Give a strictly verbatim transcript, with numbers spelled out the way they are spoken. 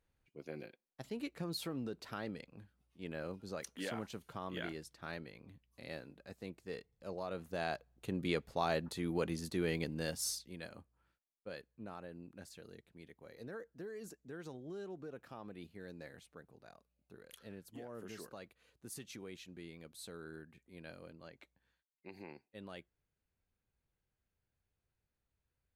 within it. I think it comes from the timing, you know, because like yeah. so much of comedy yeah. is timing. And I think that a lot of that can be applied to what he's doing in this, you know, but not in necessarily a comedic way. And there, there is, there's a little bit of comedy here and there sprinkled out through it. And it's more yeah, of just sure. like the situation being absurd, you know, and like, mm-hmm. and like,